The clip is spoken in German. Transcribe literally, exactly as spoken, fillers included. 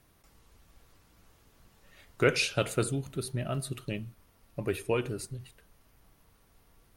Götsch hat versucht, es mir anzudrehen, aber ich wollte es nicht.